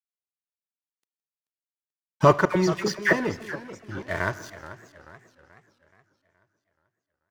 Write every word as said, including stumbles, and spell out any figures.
How come you speak Spanish? He asked.